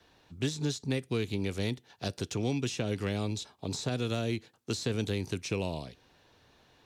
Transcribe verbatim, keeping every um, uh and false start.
business networking event at the Toowoomba Showgrounds on Saturday, the seventeenth of July.